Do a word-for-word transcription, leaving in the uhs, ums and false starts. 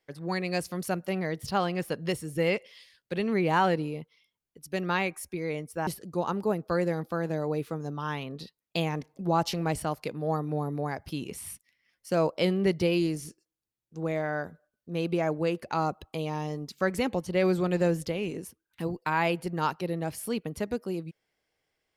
It's warning us from something or it's telling us that this is it. But in reality, it's been my experience that just go I'm going further and further away from the mind and watching myself get more and more and more at peace. So in the days where maybe I wake up and, for example, today was one of those days. I, I did not get enough sleep. And typically, if